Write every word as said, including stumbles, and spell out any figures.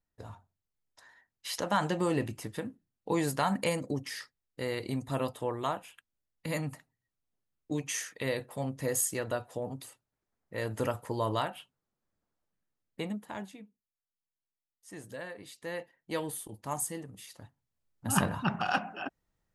Ya. İşte ben de böyle bir tipim. O yüzden en uç e, imparatorlar, en uç e, kontes ya da kont e, Drakulalar benim tercihim. Siz de işte Yavuz Sultan Selim işte mesela.